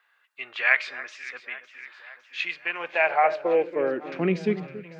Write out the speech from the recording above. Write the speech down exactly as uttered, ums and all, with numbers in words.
in Jackson, Mississippi. She's been with that hospital for twenty-six